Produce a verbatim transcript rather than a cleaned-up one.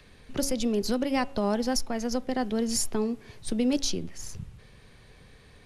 procedimentos obrigatórios aos quais as operadoras estão submetidas.